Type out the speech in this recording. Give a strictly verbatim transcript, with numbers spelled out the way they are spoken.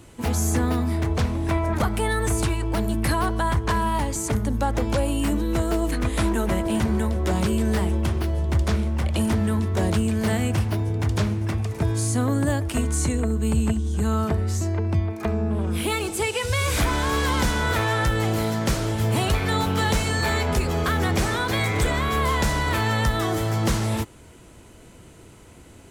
Walking on the street when you caught my eye, something about the way you move. No, there ain't nobody like, there ain't nobody like. So lucky to be yours. And you're taking me high. Ain't nobody like you. I'm not coming down.